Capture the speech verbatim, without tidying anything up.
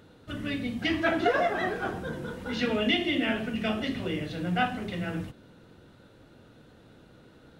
You see, well, an Indian elephant got little ears and an African elephant.